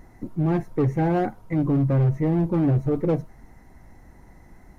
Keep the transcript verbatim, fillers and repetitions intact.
más pesada en comparación con las otras